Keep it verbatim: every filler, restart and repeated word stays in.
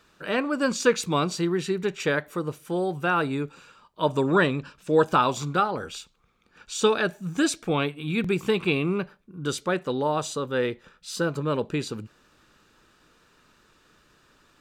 And within six months, he received a check for the full value of the ring, four thousand dollars. So at this point, you'd be thinking, despite the loss of a sentimental piece of